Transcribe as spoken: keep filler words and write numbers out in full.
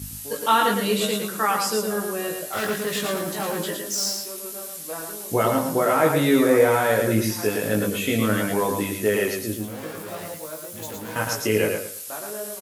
automation crossover with artificial intelligence? Well, what I view A I, at least in the machine learning world these days, is just mass data